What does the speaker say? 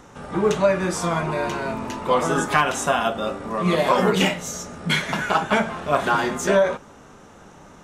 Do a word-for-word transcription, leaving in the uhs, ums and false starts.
We would play this on. Um, of course, this is kind of sad that we're on yeah. the phone. Oh yes. Nine. Yeah.